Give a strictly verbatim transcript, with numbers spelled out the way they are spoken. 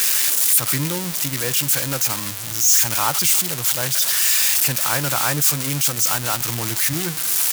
Verbindungen, die die Welt schon verändert haben. Das ist kein Ratespiel, aber vielleicht kennt ein oder eine von Ihnen schon das eine oder andere Molekül,